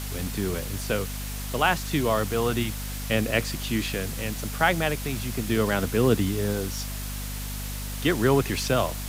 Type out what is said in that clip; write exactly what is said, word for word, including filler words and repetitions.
and do it. And so the last two are ability and execution. And some pragmatic things you can do around ability is get real with yourself.